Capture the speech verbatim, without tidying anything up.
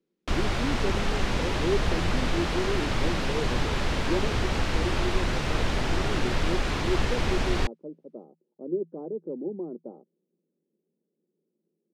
દાખલ થતા અને કાર્યક્રમો માણતા